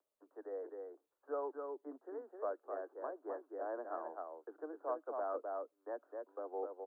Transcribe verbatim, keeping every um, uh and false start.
today. today. So, so in today's, in today's podcast, podcast, my guest, Diana Howell, is going to talk about, about next, next level, level